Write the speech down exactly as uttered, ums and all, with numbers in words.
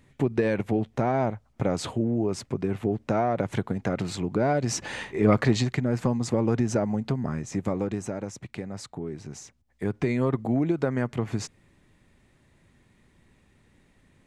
puder voltar para as ruas, poder voltar a frequentar os lugares, eu acredito que nós vamos valorizar muito mais e valorizar as pequenas coisas. Eu tenho orgulho da minha profissão.